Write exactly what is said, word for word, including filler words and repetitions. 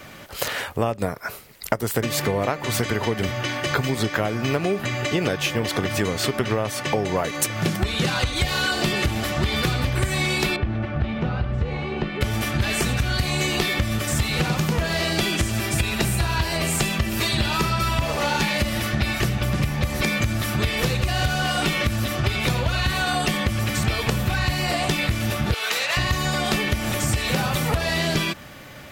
Ладно, от исторического ракурса переходим к музыкальному и начнем с коллектива Supergrass All Right.